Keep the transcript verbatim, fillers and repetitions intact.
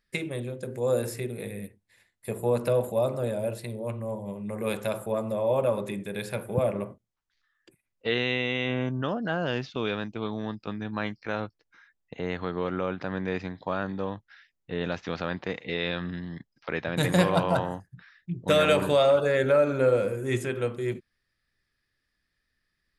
Dime, yo te puedo decir eh, qué juego he estado jugando y a ver si vos no, no lo estás jugando ahora o te interesa jugarlo. Eh, no, nada de eso. Obviamente juego un montón de Minecraft. Eh, juego LOL también de vez en cuando. Eh, lastimosamente, em, por ahí también tengo una Todos los muy... jugadores de LOL lo- dicen lo mismo.